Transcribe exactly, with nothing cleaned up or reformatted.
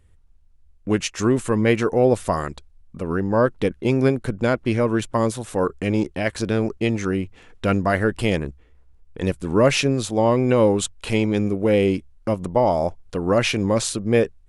which drew from Major Oliphant the remark that England could not be held responsible for any accidental injury done by her cannon, and if the Russians' long nose came in the way of the ball, the Russian must submit